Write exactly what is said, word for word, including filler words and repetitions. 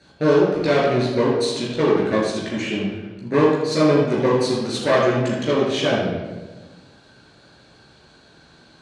Hull put out his boats to tow the Constitution. Broke summoned the boats of the squadron to tow the Shannon.